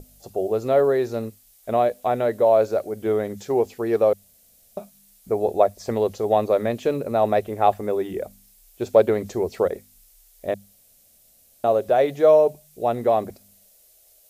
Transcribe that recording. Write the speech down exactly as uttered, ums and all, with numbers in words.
possible. There's no reason, and I, I know guys that were doing two or three of those, the like similar to the ones I mentioned, and they were making half a mil a year just by doing two or three. And another day job, one guy in particular